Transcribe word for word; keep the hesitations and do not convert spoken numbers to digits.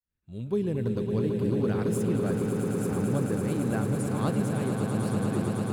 மும்பைல நடந்த கொலைக்கு ஒரு அரசியல்வாதி சம்பந்தமே இல்லாம சாதி சாயத்தை பூசினது